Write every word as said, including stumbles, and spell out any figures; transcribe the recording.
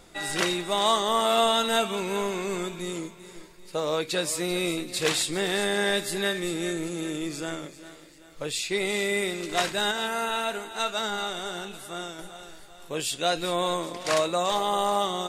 زیبا نبودی تا کسی چشمت نمیزد، کاشکین قدر اول فر خوش قد و بالا